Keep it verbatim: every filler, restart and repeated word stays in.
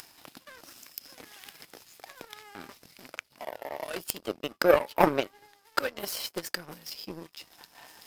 Oh, I see the big girl. Oh my goodness, this girl is huge.